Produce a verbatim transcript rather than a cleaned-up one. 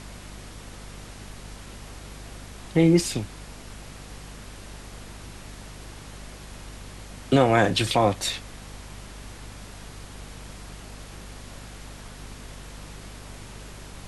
Que isso? Não, é, de fato.